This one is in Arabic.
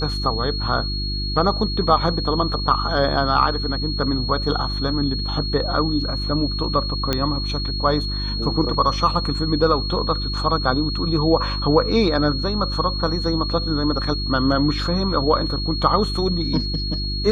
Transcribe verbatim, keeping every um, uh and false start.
تستوعبها. فانا كنت بحب، طالما انت بتاع، انا عارف انك انت من هواة الافلام اللي بتحب قوي الافلام وبتقدر تقيمها بشكل كويس، فكنت بالظبط. برشح لك الفيلم ده لو تقدر تتفرج عليه وتقول لي هو هو ايه. انا زي ما اتفرجت عليه، زي ما طلعت، زي ما دخلت، ما ما- مش فاهم هو انت كنت عاوز تقول لي ايه.